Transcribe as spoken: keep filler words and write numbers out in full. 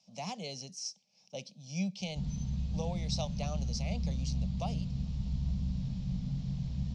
that is, it's like you can lower yourself down to this anchor using the bite,